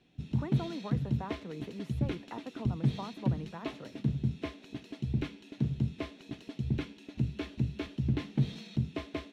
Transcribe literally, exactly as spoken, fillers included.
Quince only works with factories that use safe, ethical, and responsible manufacturing.